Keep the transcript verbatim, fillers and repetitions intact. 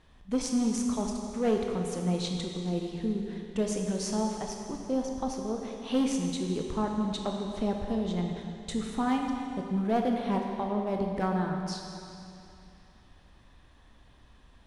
This news caused great consternation to the lady, who, dressing herself as quickly as possible, hastened to the apartment of the fair Persian, to find that Noureddin had already gone out.